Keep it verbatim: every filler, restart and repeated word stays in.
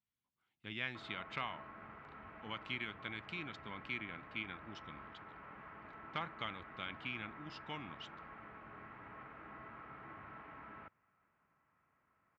ja Yanxia Zhao ovat kirjoittaneet kiinnostavan kirjan Kiinan uskonnolliset. Tarkkaan ottaen Kiinan uskonnosta.